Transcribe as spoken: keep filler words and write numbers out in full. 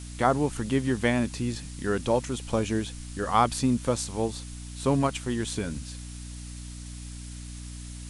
God will forgive your vanities, your adulterous pleasures, your obscene festivals, so much for your sins.